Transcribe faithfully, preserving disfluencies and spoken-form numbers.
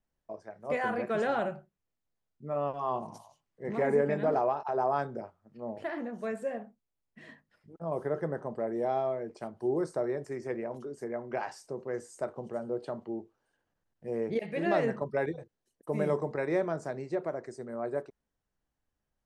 O sea, no, Queda tendría que ser. ricolor. No, me ¿Vos quedaría decís que oliendo a la, no? ba- a lavanda. No, Claro, puede ser. no, creo que me compraría el champú, está bien, sí, sería un, sería un gasto, pues, estar comprando champú. Eh, Y el es pelo más, me de... compraría, me lo Sí. compraría de manzanilla para que se me vaya